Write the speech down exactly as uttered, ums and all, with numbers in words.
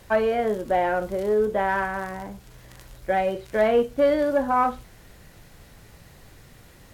is bound to die. Straight, straight to the hospital.